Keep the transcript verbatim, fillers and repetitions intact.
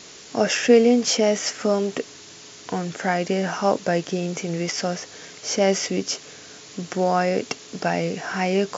Australian shares firmed on Friday helped by gains in resources shares which buoyed by higher